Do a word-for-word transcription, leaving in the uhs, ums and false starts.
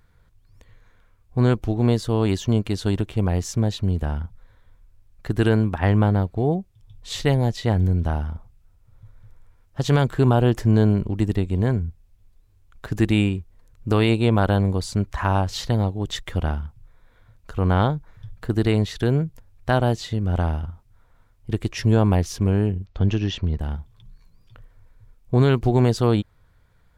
오늘 복음에서 예수님께서 이렇게 말씀하십니다. 그들은 말만 하고 실행하지 않는다. 하지만 그 말을 듣는 우리들에게는 그들이 너에게 말하는 것은 다 실행하고 지켜라. 그러나 그들의 행실은 따르지 마라. 이렇게 중요한 말씀을 던져주십니다. 오늘 복음에서